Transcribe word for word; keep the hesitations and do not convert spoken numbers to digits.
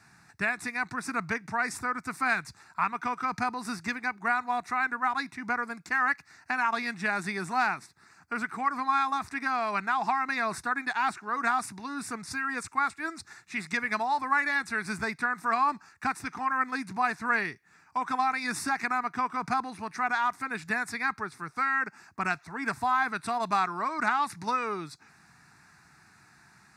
Dancing Empress at a big price, third at the fence. I'm a Cocoa Pebbles is giving up ground while trying to rally. Two better than Carrick, and Ali and Jazzy is last. There's a quarter of a mile left to go, and now Jaramillo starting to ask Roadhouse Blues some serious questions. She's giving them all the right answers as they turn for home, cuts the corner and leads by three. Okalani is second. I'm a Cocoa Pebbles will try to outfinish Dancing Empress for third, but at three to five, it's all about Roadhouse Blues.